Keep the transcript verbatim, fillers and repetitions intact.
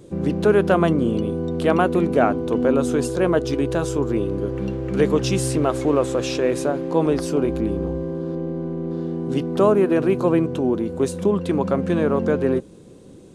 Vittorio Tamagnini, chiamato il Gatto per la sua estrema agilità sul ring, precocissima fu la sua ascesa come il suo declino. Vittorie ed Enrico Venturi, quest'ultimo campione europeo delle